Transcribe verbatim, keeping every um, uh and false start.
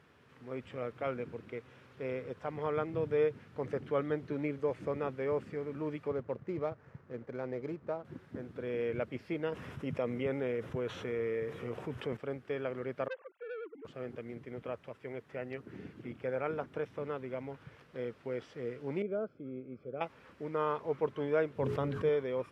como ha dicho el alcalde, porque eh, estamos hablando de conceptualmente unir dos zonas de ocio lúdico-deportiva, entre la Negrita, entre la piscina y también eh, pues eh, justo enfrente de la Glorieta. Saben, también tiene otra actuación este año y quedarán las tres zonas, digamos, eh, pues eh, unidas y, y será una oportunidad importante de ocio.